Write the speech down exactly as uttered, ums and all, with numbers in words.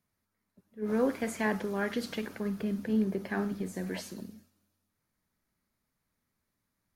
The road has had the largest checkpoint campaign the county has ever seen.